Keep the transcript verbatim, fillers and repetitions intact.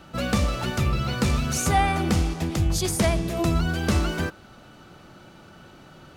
Say, she said,